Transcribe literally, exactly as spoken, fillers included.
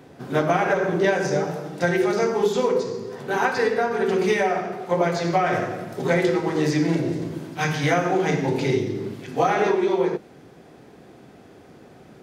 Na baada ya kujaza taarifa zako zote, na hata endapo inatokea kwa bahati mbaya ukaitwa na Mwenyezi Mungu, haki yako haipokei. Wale ulio